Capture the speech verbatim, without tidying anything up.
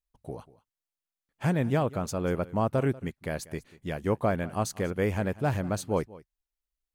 Hänen jalkansa löivät maata rytmikkäästi, ja jokainen askel vei hänet lähemmäs voittoa.